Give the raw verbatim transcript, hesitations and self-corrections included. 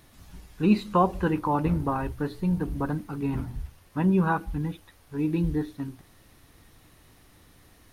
Please stop the recording by pressing the button again when you have finished reading this sentence.